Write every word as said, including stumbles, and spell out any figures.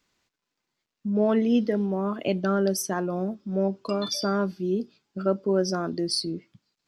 Mon lit de mort est dans le salon, mon corps sans vie reposant dessus.